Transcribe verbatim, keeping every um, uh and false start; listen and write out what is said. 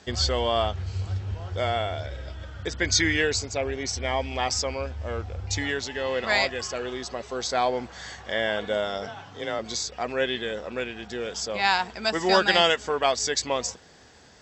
And so uh, uh, it's been two years since I released an album last summer, or two years ago in right. August I released my first album, and uh, you know I'm just I'm ready to I'm ready to do it. So yeah, it must we've been working nice. on it for about six months.